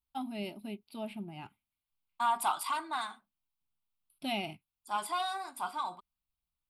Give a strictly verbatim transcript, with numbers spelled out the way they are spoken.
会会做什么呀？啊，早餐吗？对，早餐早餐我不。